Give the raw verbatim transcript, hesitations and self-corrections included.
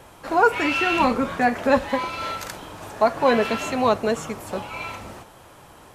Хвост еще могут как-то спокойно ко всему относиться.